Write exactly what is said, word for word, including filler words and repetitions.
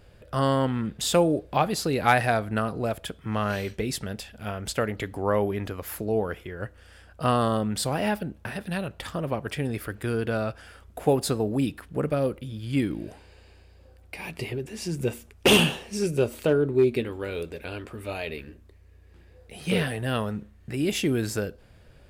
Um, so obviously I have not left my basement. I'm starting to grow into the floor here. Um, so I haven't, I haven't had a ton of opportunity for good, uh, quotes of the week. What about you? God damn it. This is the, th- this is the third week in a row that I'm providing. Yeah, but I know. And the issue is that